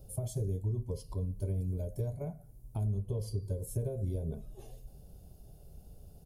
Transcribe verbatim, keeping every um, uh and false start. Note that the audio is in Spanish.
fase de grupos contra Inglaterra, anotó su tercera diana.